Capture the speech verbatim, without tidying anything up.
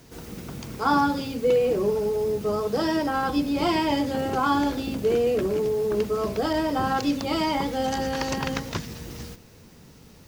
Arrivé au bord de la rivière, arrivé au bord de la rivière.